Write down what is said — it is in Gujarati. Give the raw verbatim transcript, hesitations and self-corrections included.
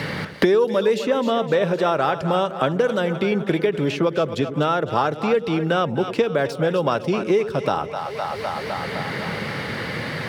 તેઓ મલેશિયામાં બે હજાર આઠમાં અંડર નાઇન્ટીન ક્રિકેટ વિશ્વકપ જીતનાર ભારતીય ટીમના મુખ્ય બેટ્સમેનોમાંથી એક હતા.